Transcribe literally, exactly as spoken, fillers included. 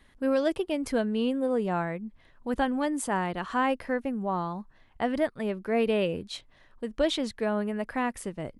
We were looking into a mean little yard, with on one side a high curving wall, evidently of great age, with bushes growing in the cracks of it.